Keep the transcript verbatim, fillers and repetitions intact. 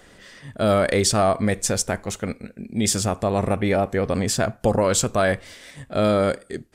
Ö, ei saa metsästää, koska niissä saattaa olla radiaatiota niissä poroissa, tai ö,